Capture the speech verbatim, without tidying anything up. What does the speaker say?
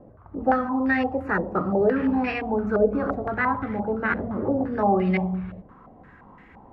Và hôm nay cái sản phẩm mới hôm nay em muốn giới thiệu cho các bác là một cái mã mũ nồi này.